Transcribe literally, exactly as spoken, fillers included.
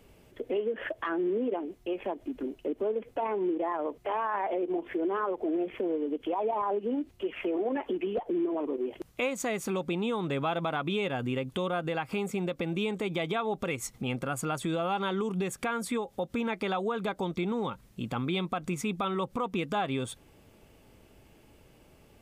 Ellos admiran esa actitud. El pueblo está admirado, está emocionado con eso de, de que haya alguien que se una y diga no al gobierno. Esa es la opinión de Bárbara Viera, directora de la agencia independiente Yayabo Press, mientras la ciudadana Lourdes Cancio opina que la huelga continúa y también participan los propietarios